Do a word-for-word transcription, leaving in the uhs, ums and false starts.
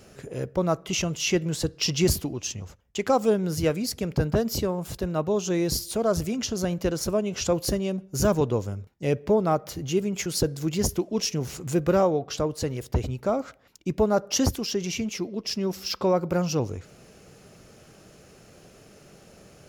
ponad tysiąc siedemset trzydzieści uczniów. Ciekawym zjawiskiem, tendencją w tym naborze jest coraz większe zainteresowanie kształceniem zawodowym. Ponad dziewięćset dwadzieścia uczniów wybrało kształcenie w technikach i ponad trzysta sześćdziesiąt uczniów w szkołach branżowych.